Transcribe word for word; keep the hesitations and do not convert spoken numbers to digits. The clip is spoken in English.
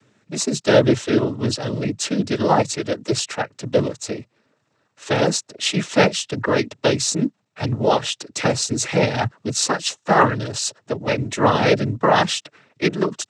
Missus Durbeyfield was only too delighted at this tractability. First, she fetched a great basin, and washed Tess's hair with such thoroughness that when dried and brushed, it looked